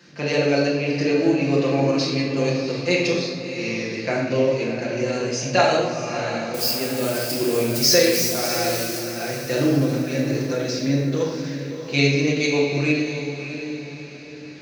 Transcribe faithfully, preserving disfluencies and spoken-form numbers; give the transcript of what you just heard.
calidad local del Ministerio Público tomó conocimiento de estos hechos, eh, dejando en calidad de citado, a, siguiendo al artículo veintiséis, a, a este alumno también del establecimiento, que tiene que concurrir